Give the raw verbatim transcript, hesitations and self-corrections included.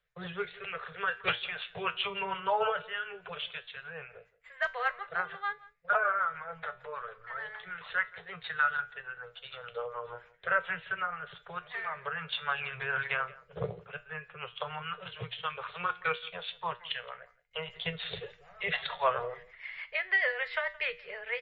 O'zbekistonda xizmat ko'rishgan sportchi uni olmasa ham u boshqa chiqadi endi. Sizda bormi pog'on? Ha, menda bor. ikki ming sakkizinchi yil Olimpiadadan kelgan doroman. Professional sportchiman, birinchi menga berilgan prezidentimiz tomonidan O'zbekistonda xizmat ko'rsatgan sportchiman. Ikkinchisi iftixoraman. Endi Rishotbek,